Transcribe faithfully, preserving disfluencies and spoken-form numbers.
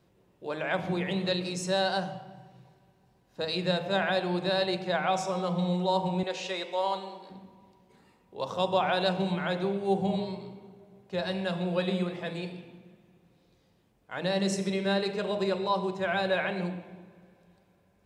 والعفو عند الإساءة، فإذا فعلوا ذلك عصمهم الله من الشيطان وخضع لهم عدوهم كأنه ولي حميم. عن أنس بن مالك رضي الله تعالى عنه